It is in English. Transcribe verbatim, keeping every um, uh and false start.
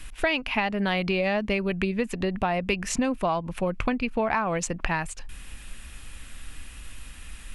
Frank had an idea they would be visited by a big snowfall before twenty-four hours had passed.